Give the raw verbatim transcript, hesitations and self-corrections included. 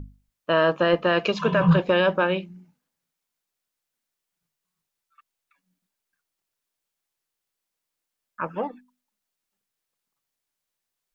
T'as, t'as, t'as- qu'est-ce que t'as préféré à Paris? Ah bon?